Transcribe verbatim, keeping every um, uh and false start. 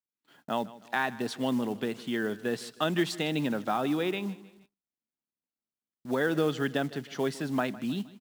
I'll add this one little bit here of this understanding and evaluating where those redemptive choices might be